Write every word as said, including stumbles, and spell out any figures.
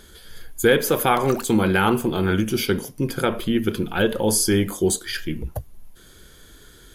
Selbsterfahrung zum Erlernen von analytischer Gruppentherapie wird in Altaussee großgeschrieben.